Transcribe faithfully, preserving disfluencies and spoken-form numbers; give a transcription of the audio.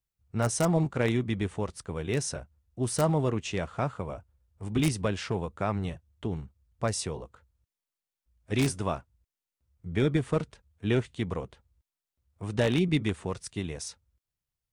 На самом краю Бибифордского леса, у самого ручья Хахова, вблизь Большого камня, Тун, поселок. Рис два. Бибифорд, легкий брод. Вдали Бибифордский лес.